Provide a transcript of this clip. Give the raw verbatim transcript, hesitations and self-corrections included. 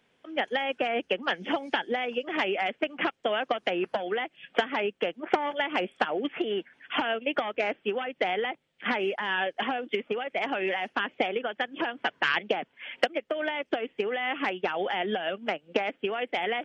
今日咧嘅警民衝突咧已經係誒升級到一個地步咧，就係、是、警方咧係首次向呢個嘅示威者咧係誒向住示威者去誒發射呢個真槍實彈嘅，咁亦都咧最少咧係有誒兩名嘅示威者咧